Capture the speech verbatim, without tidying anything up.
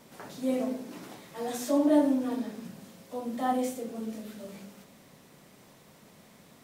Quiero, a la sombra de un ala, contar este cuento en flor.